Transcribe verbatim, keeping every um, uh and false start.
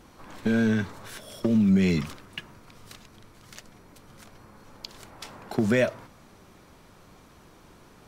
Euh, homemade. Couvert.